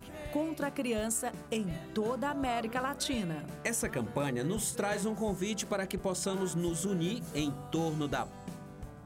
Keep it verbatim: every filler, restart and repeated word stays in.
contra a criança em toda a América Latina. Essa campanha nos traz um convite para que possamos nos unir em torno da